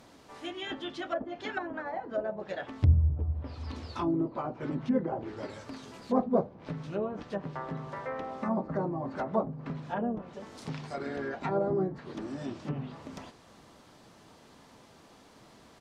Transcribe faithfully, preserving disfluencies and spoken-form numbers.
फेरि यो जुठे बच्चे के माग्न आयो झोला बोकेर? आउन पाएन के गाली गरे? बस बस। नमस्कार। नमस्कार नमस्कार बस। आराम हुन्छ? अरे आरामै छु नि।